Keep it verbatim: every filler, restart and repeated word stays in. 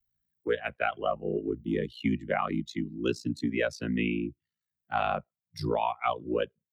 at that level would be a huge value to listen to the S M E, uh, draw out what